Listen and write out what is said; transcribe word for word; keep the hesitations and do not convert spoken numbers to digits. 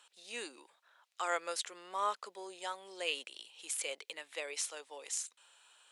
"You are a most remarkable young lady," he said in a very slow voice.